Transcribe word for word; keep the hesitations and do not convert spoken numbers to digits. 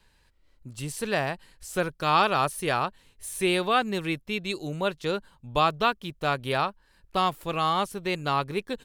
जिसलै सरकार आसेआ सेवानिवृत्ति दी उमरा च बाद्धा कीता गेआ तां फ्रांस दे नागरिक